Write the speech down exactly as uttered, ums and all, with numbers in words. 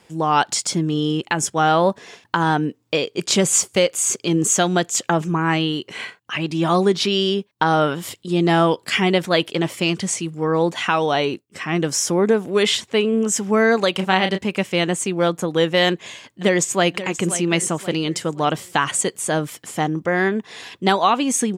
lot to me as well. Um, it, it just fits in so much of my ideology of, you know, kind of like in a fantasy world, how I kind of sort of wish things were. Like if I had to pick a fantasy world to live in, there's like, there's I can like, see myself fitting like, into a lot of facets of Fennbirn. Now, obviously,